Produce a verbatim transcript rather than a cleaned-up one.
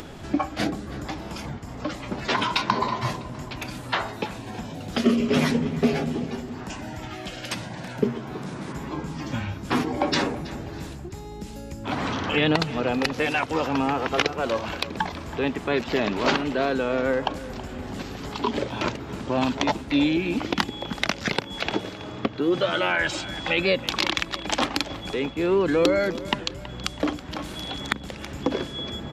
Ayan o, oh, marami rin tayo nakuha ka mga kakalakal o. twenty-five cents, one dollar, one fifty, two dollars. Make it. Thank you, Lord.